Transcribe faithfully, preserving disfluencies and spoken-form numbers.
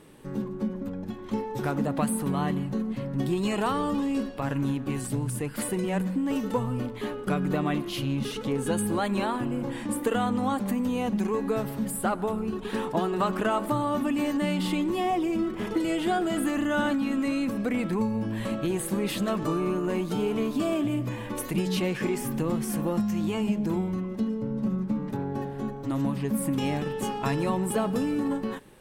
Когда послали генералы парней безусых в смертный бой, когда мальчишки заслоняли страну от недругов собой, он в окровавленной шинели лежал израненный в бреду, и слышно было еле-еле: «Встречай, Христос, вот я иду». Но, может, смерть о нем забыла,